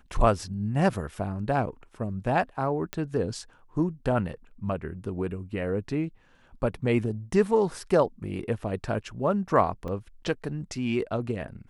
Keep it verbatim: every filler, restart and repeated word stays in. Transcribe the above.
"'Twas never found out, from that hour to this, who done it," muttered the Widow Garrity. "But may the divil skelp me if I touch one drop of chicken tea again."